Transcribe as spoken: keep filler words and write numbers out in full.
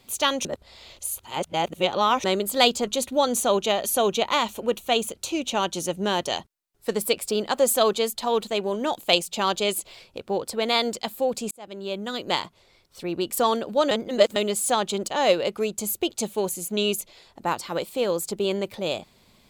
stand. Moments later, just one soldier, Soldier F, would face two charges of murder. For the sixteen other soldiers told they will not face charges, it brought to an end a forty-seven-year nightmare. Three weeks on, one known as Sergeant O agreed to speak to Forces News about how it feels to be in the clear.